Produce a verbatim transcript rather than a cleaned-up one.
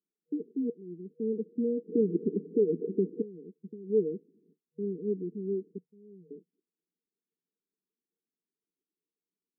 Fortunately, I found a small cave to escape as a child as I was being able to reach the fire.